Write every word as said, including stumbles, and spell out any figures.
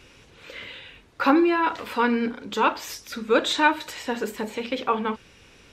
Kommen wir von Jobs zu Wirtschaft. Das ist tatsächlich auch noch